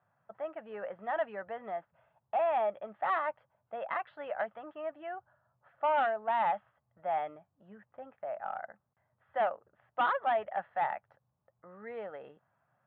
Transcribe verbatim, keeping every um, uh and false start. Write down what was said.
think of you is none of your business. And in fact, they actually are thinking of you far less than you think they are. So, spotlight effect really